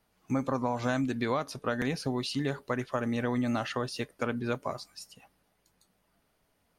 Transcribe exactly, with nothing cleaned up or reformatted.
Мы продолжаем добиваться прогресса в усилиях по реформированию нашего сектора безопасности.